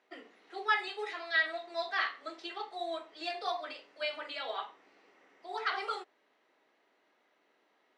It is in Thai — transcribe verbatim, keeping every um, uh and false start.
ทุกวันนี้กูทำงานงกๆอ่ะมึงคิดว่ากูเลี้ยงตัวกูเองคนเดียวเหรอกูทำให้มึง